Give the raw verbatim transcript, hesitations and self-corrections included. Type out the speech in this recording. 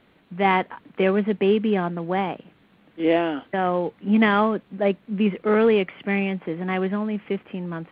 that there was a baby on the way. Yeah. So, you know, like these early experiences, and I was only fifteen months